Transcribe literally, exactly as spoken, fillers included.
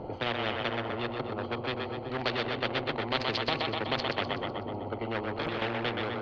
Empezar a realizar el movimiento con la gente de un mayor ayuntamiento con más espacio, con más capacidad, un pequeño auditorio, un medio